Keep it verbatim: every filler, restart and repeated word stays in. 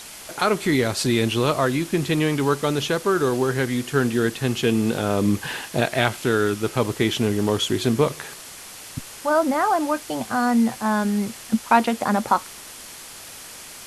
Out of curiosity, Angela, are you continuing to work on the Shepherd, or where have you turned your attention um, after the publication of your most recent book? Well, now I'm working on um, a project on Apocalypse.